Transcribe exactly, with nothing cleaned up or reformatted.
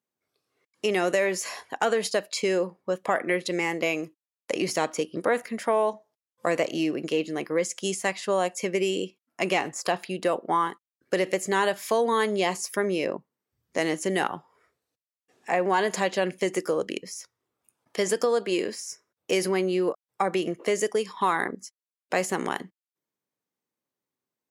You know, there's other stuff too with partners demanding that you stop taking birth control or that you engage in like risky sexual activity. Again, stuff you don't want. But if it's not a full-on yes from you, then it's a no. I want to touch on physical abuse. Physical abuse is when you are being physically harmed by someone.